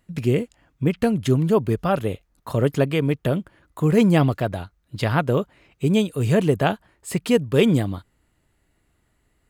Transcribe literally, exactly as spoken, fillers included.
ᱜᱮ ᱢᱤᱫᱴᱟᱝ ᱡᱚᱢᱧᱩ ᱵᱮᱯᱟᱨ ᱨᱮ ᱠᱷᱚᱨᱚᱪ ᱞᱟᱹᱜᱤᱫ ᱢᱤᱫᱴᱟᱝ ᱠᱩᱲᱟᱹᱭᱤᱧ ᱧᱟᱢ ᱟᱠᱟᱫᱟ ᱡᱟᱦᱟᱸ ᱫᱚ ᱤᱧᱤᱧ ᱩᱭᱦᱟᱹᱨ ᱞᱮᱫᱟ ᱥᱟᱹᱠᱭᱟᱹᱛ ᱵᱟᱹᱧ ᱧᱟᱢᱟ ᱾